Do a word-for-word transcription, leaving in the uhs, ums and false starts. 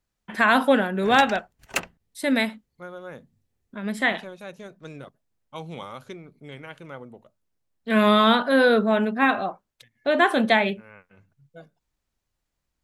ท้าคนเหรอหรือว่าแบบใช่ไหมไม่ไม่ไม่อ่าไม่ใช่อ่ะไม่ใช่ไม่ใช่ที่มันแบบเอาหัวขึ้นเงยหน้าขึ้นมาบนบกอ่ะอ๋อเออพอนึกภาพออกเออน่าสนใจอ่า